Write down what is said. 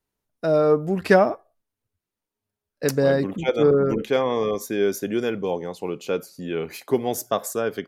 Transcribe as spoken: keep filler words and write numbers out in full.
Euh, Boulka. Eh ben, ouais, écoute, Boulka, euh... Boulka hein, c'est, c'est Lionel Borg hein, sur le chat qui, euh, qui commence par ça, effectivement.